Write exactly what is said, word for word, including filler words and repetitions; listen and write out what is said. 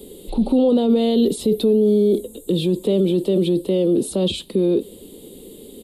Coucou mon Amel, c'est Tony. Je t'aime, je t'aime, je t'aime. Sache que